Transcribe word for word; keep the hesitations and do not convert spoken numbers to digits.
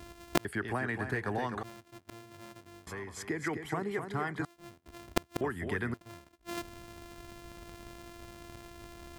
If you're planning to take a long call, schedule plenty of time to before you get in the